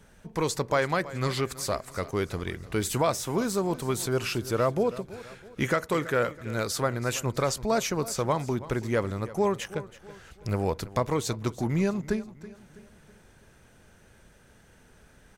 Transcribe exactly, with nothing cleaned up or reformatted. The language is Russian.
Просто поймать на живца в какое-то время. То есть вас вызовут, вы совершите работу, и как только с вами начнут расплачиваться, вам будет предъявлена корочка, вот, попросят документы.